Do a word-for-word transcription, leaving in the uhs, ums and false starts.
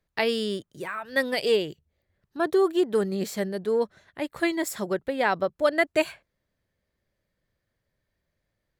ꯑꯩ ꯌꯥꯝꯅ ꯉꯛꯑꯦ! ꯃꯗꯨꯒꯤ ꯗꯣꯅꯦꯁꯟ ꯑꯗꯨ ꯑꯩꯈꯣꯏꯅ ꯁꯧꯒꯠꯄ ꯌꯥꯕ ꯄꯣꯠ ꯅꯠꯇꯦ꯫